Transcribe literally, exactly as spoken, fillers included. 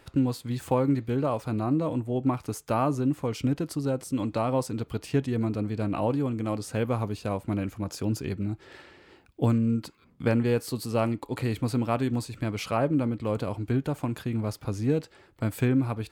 muss, wie folgen die Bilder aufeinander und wo macht es da sinnvoll, Schnitte zu setzen und daraus interpretiert jemand dann wieder ein Audio und genau dasselbe habe ich ja auf meiner Informationsebene. Und wenn wir jetzt sozusagen, okay, ich muss im Radio, muss ich mehr beschreiben, damit Leute auch ein Bild davon kriegen, was passiert. Beim Film habe ich